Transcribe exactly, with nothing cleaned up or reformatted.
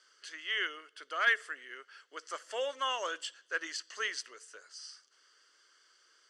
to you, to die for you, with the full knowledge that he's pleased with this.